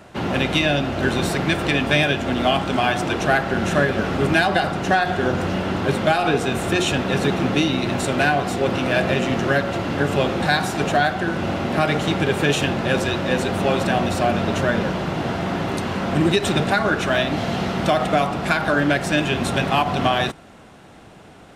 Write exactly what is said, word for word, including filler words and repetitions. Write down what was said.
And again, there's a significant advantage when you optimize the tractor and trailer. We've now got the tractor as about as efficient as it can be, and so now it's looking at, as you direct airflow past the tractor, how to keep it efficient as it, as it flows down the side of the trailer. When we get to the powertrain, we talked about the PACCAR M X engine's been optimized